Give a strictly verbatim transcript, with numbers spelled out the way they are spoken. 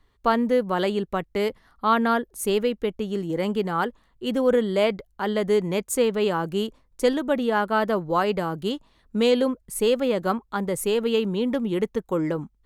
பந்து வலையில் பட்டு, ஆனால் சேவைப் பெட்டியில் இறங்கினால், இது ஒரு லெட் அல்லது நெட் சேவை ஆகி, செல்லுபடியாகாத வாய்ட் ஆகி, மேலும் சேவையகம் அந்த சேவையை மீண்டும் எடுத்துக்கொள்ளும்.